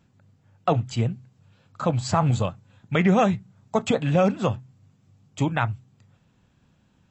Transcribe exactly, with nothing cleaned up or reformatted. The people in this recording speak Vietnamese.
Ông Chiến: Không xong rồi, mấy đứa ơi, có chuyện lớn rồi. Chú Năm: